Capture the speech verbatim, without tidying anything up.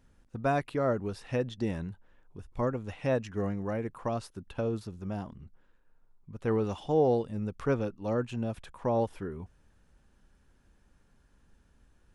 The backyard was hedged in, with part of the hedge growing right across the toes of the mountain, but there was a hole in the privet large enough to crawl through.